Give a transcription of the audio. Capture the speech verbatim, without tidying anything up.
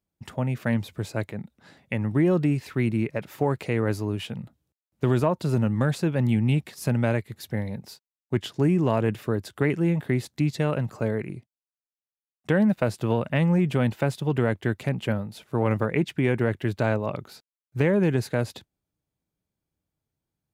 twenty frames per second in RealD three D at four K resolution. The result is an immersive and unique cinematic experience, which Lee lauded for its greatly increased detail and clarity. During the festival, Ang Lee joined festival director Kent Jones for one of our H B O director's dialogues. There they discussed